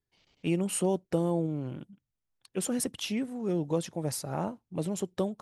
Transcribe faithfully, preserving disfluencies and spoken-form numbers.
E eu não sou tão. Eu sou receptivo, eu gosto de conversar, mas eu não sou tão